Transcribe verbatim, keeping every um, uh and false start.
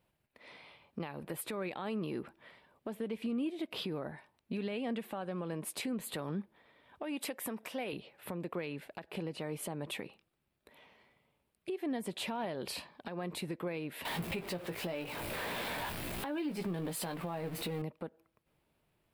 Now, the story I knew was that if you needed a cure, you lay under Father Mullen's tombstone, or you took some clay from the grave at Killajerry Cemetery. Even as a child, I went to the grave and picked up the clay. I really didn't understand why I was doing it, but